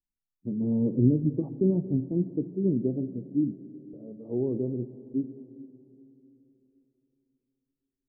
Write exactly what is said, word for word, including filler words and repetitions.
ما الناس بتروح فين عشان شمس كاترين، جبل كاترين، ده هو جبل كاترين.